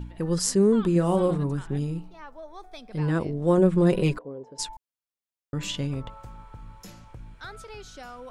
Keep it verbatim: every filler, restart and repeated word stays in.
It will soon be all over with me, yeah, we'll, we'll think about and not it. One of my acorns has or shade. On today's show,